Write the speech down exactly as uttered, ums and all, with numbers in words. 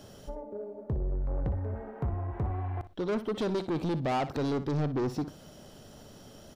तो दोस्तों चलिए क्विकली बात कर लेते हैं बेसिक